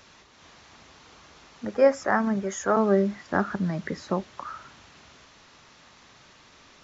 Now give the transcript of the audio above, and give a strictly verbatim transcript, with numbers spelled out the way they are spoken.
где самый дешевый сахарный песок?